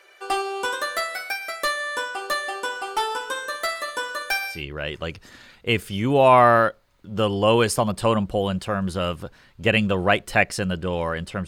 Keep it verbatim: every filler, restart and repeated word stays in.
See, right? Like, if you are the lowest on the totem pole in terms of getting the right techs in the door, in terms